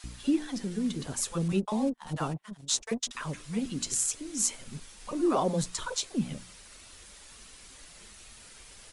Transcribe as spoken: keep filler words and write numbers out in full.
He had eluded us when we all had our hands stretched out ready to seize him, when we were almost touching him.